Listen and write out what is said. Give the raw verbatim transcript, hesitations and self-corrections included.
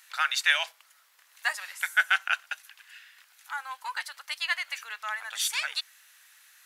管理してよ。大丈夫ですあの今回ちょっと敵が出てくるとあれなんで戦技